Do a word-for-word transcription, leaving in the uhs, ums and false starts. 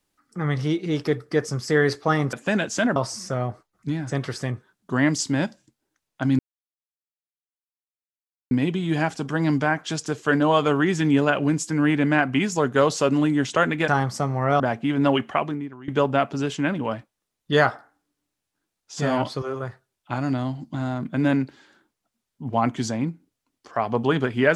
I mean, he, he could get some serious playing thin at center. So yeah, it's interesting. Graham Smith. I mean, maybe you have to bring him back just if for no other reason you let Winston Reed and Matt Besler go. Suddenly you're starting to get time somewhere else back, even though we probably need to rebuild that position anyway. Yeah. So yeah, absolutely. I don't know. Um, and then Juan Kuzain, probably, but he has